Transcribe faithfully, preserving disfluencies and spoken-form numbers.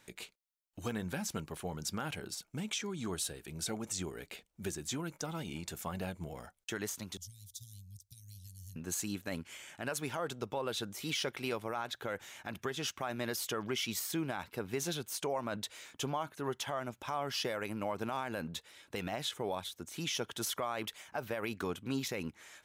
When investment performance matters, make sure your savings are with Zurich. Visit zurich dot I E to find out more. You're listening to Drive Time with Barry Lenihan this evening. And as we heard in the bulletin, Taoiseach Leo Varadkar and British Prime Minister Rishi Sunak have visited Stormont to mark the return of power sharing in Northern Ireland. They met for what the Taoiseach described a very good meeting.